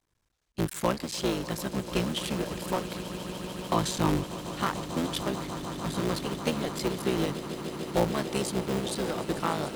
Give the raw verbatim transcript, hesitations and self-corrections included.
en folkesjæl, der sådan gennemsyrer et folk, og som har et udtryk, og som måske i det her tilfælde rummer det, som du sidder og begræder